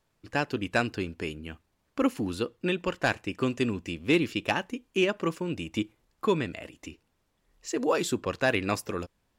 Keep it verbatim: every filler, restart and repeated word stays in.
risultato di tanto impegno, profuso nel portarti contenuti verificati e approfonditi come meriti. Se vuoi supportare il nostro lavoro,